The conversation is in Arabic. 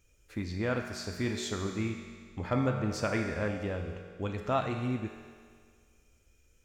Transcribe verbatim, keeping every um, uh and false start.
في زيارة السفير السعودي محمد بن سعيد آل جابر ولقائه